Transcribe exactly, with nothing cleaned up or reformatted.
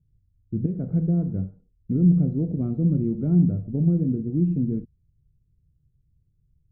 Rebecca Kadaga niwe mukazi w'okubanza omuri Uganda kuba omwebembezi w'eishengero